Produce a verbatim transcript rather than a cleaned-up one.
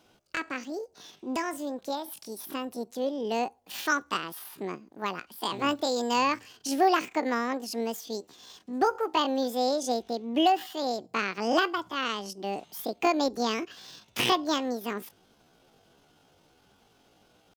à Paris, dans une pièce qui s'intitule Le Fantasme. Voilà, c'est à vingt et une heures. Je vous la recommande. Je me suis beaucoup amusée. J'ai été bluffée par l'abattage de ces comédiens, très bien mis en scène.